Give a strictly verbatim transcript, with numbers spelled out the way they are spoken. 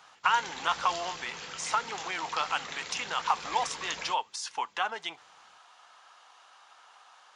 Anne Nakawombe, Sanyo Mweruka and Bettina have lost their jobs for damaging